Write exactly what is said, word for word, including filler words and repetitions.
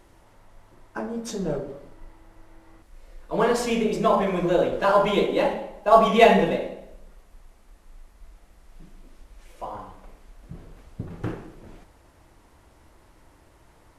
I need to know. And when I see that he's not been with Lily, that'll be it, yeah? That'll be the end of it. Fine.